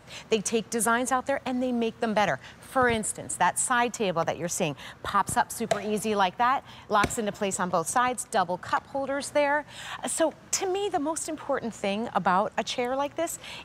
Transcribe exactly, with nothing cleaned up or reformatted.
They take designs out there and they make them better. For instance, that side table that you're seeing pops up super easy like that, locks into place on both sides, double cup holders there. So to me, the most important thing about a chair like this